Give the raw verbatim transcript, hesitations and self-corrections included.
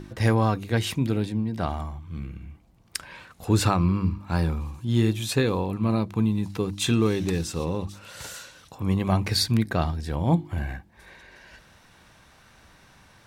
대화하기가 힘들어집니다. 음. 고삼, 아유, 이해해 주세요. 얼마나 본인이 또 진로에 대해서 고민이 많겠습니까? 그죠? 네.